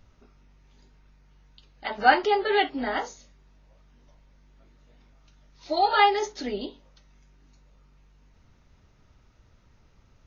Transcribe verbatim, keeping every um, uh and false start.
And one can be written as four minus three